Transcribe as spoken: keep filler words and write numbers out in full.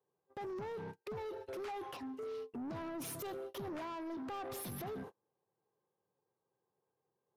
But lick, lick, lick, no sticky lollipops, fake